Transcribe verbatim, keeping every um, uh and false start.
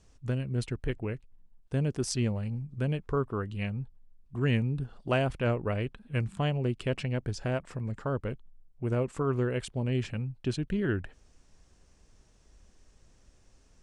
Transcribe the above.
then at Mister Pickwick, then at the ceiling, then at Perker again, grinned, laughed outright, and finally, catching up his hat from the carpet, without further explanation, disappeared.